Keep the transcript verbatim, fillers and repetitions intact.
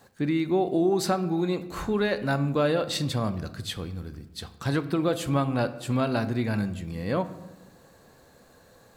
그리고 오오삼구구 님 쿨의 남과여 신청합니다. 그쵸, 이 노래도 있죠. 가족들과 주말, 주말 나들이 가는 중이에요.